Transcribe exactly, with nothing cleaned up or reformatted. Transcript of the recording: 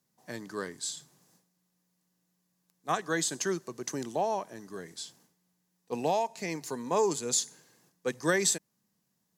and grace. Not grace and truth, but between law and grace. The law came from Moses, but grace and